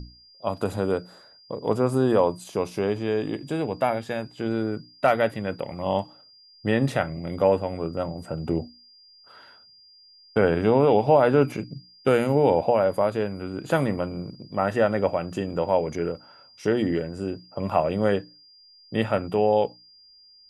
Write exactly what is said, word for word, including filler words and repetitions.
哦，对对对，我我就是有有学一些，就是我大概现在就是大概听得懂，然后勉强能沟通的这种程度。对，因为我后来就觉，对，因为我后来发现，就是像你们马来西亚那个环境的话，我觉得学语言是很好，因为你很多。